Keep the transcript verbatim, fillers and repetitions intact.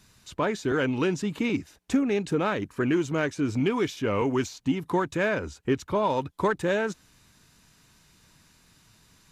Spicer and Lindsay Keith. Tune in tonight for Newsmax's newest show with Steve Cortez. It's called Cortez